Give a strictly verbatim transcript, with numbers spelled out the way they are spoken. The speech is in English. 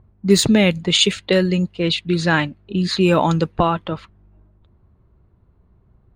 This made the shifter linkage design easier on the part of